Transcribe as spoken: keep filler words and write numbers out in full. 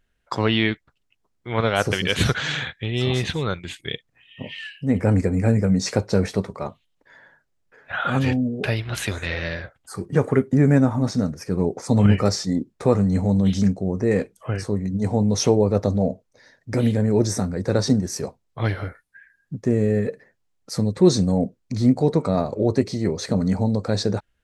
こういうものがあっそうたみたいな。そうそうそう。そうええ、そうそうそなんですね。う。ね、ガミガミガミガミ叱っちゃう人とか。あああ、絶の、対いますよね。そう、いや、これ有名な話なんですけど、そのはい。昔、とある日本の銀行で、はい。そういう日本の昭和型のガミガミおじさんがいたらしいんですよ。はい。はい。で、その当時の銀行とか大手企業、しかも日本の会社で